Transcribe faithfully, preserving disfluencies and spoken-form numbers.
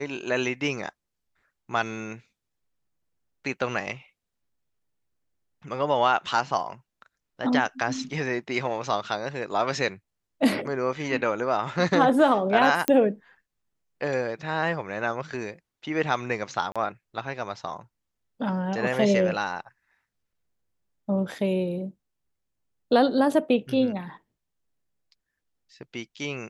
และ reading อ่ะมันติดตรงไหนมันก็บอกว่าพาร์ทสองและจากการสังเกตสถิติของผมสองครั้งก็คือร้อยเปอร์เซ็นต์ไม่รู้ว่าพี่จะโดนหรือเปล่า พาร์ทสอง แต่ยากถ้าสุดเออถ้าให้ผมแนะนำก็คือพี่ไปทำหนึ่งกับสามก่อนแล้วค่อยกลับมาสองอ่าจะโอได้เคไม่เสียเวลาโอเคแล้วแล้วสปีอือกิ้งฮึ อ่ะ speaking